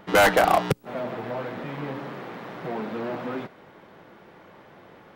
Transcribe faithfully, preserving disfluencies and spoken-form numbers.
Back out.